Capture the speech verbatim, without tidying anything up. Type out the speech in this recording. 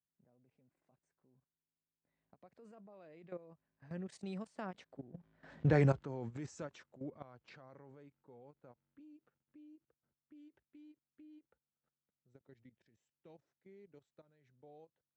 Dal bych jim facku. A pak to zabalej do hnusného sáčku. Daj na to vysačku a čárovej kód a píp, píp, píp, píp, píp. Za každý tři stovky dostaneš bod